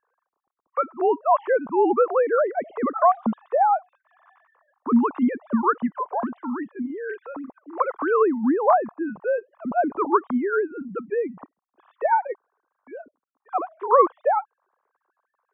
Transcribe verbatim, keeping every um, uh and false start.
But we'll talk a little bit later. I, I came across some stats when looking at some rookie performance from recent years, and what I've really realized is that sometimes the rookie year is the big static. I'm a throw stat.